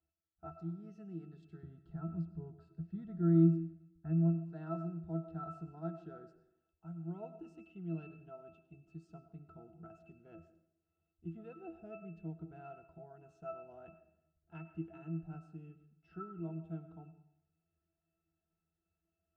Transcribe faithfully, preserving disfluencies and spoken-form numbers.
After years in the industry, countless books, a few degrees, and one thousand podcasts and live shows, I've rolled this accumulated knowledge into something called Rask Invest. If you've ever heard me talk about a core and a satellite, active and passive, true long-term comp